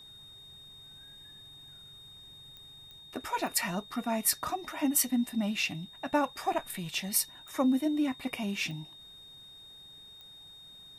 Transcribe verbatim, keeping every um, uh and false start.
The Product Help provides comprehensive information about product features from within the application.